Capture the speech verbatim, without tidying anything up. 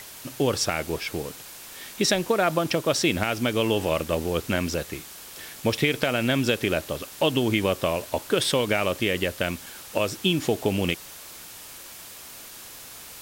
Országos volt. Hiszen korábban csak a színház meg a lovarda volt nemzeti. Most hirtelen nemzeti lett az adóhivatal, a közszolgálati egyetem, az infokommunikáció.